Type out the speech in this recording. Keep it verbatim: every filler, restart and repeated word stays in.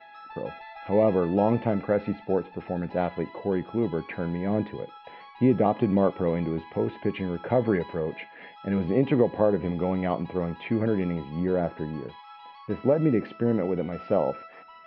pro. However, longtime Cressey Sports performance athlete Corey Kluber turned me onto it. He adopted MartPro into his post-pitching recovery approach, and it was an integral part of him going out and throwing two hundred innings year after year. This led me to experiment with it myself,